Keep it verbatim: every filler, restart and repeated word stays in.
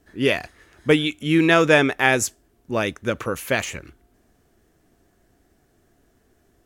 Yeah. But you, you know them as, like, the profession.